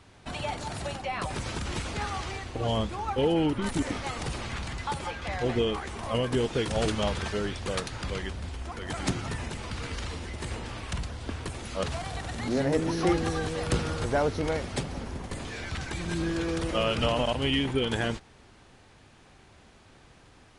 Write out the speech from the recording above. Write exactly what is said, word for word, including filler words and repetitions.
Come on. Oh, dude. Hold up. I might be able to take all of them out at the very start, so I can, so I can do this. Right. You gonna hit the seat? Is that what you meant? Uh, no, I'm gonna use the enhanced.